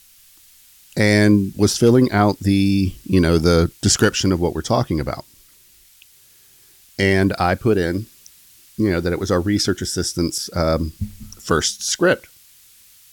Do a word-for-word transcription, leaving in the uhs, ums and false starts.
and was filling out the, you know, the description of what we're talking about. And I put in, you know, that it was our research assistant's um, first script.